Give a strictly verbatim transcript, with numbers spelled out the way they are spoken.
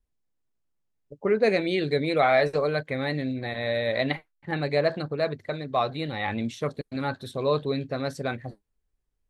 كل ده جميل جميل، وعايز اقول لك كمان ان ان احنا مجالاتنا كلها بتكمل بعضينا، يعني مش شرط ان انا اتصالات وانت مثلا